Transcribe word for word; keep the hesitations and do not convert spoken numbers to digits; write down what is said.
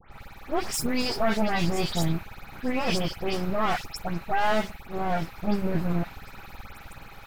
This reorganization created a lot of bad blood in New Zealand.